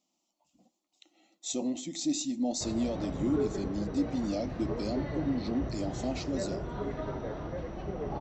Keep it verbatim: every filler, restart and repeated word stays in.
Seront successivement seigneurs des lieux les familles d'Épignac, de Pernes, Pouloujon et enfin Choiseul.